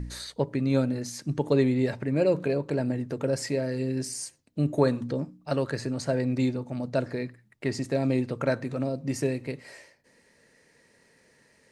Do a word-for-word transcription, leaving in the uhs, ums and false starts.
opiniones un poco divididas. Primero, creo que la meritocracia es un cuento, algo que se nos ha vendido como tal, que, que el sistema meritocrático, ¿no? Dice de que